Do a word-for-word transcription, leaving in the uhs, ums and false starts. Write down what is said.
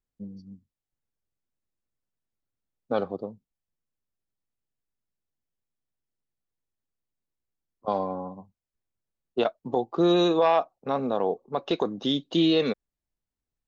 うん。なるほど。ああ。いや、僕は、なんだろう。まあ、結構 ディーティーエム